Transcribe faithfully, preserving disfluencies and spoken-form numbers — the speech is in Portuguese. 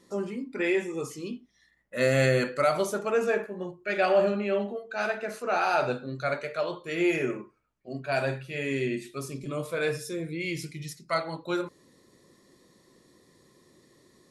de empresas, assim, é, para você, por exemplo, não pegar uma reunião com um cara que é furada, com um cara que é caloteiro, um cara que, tipo assim, que não oferece serviço, que diz que paga uma coisa...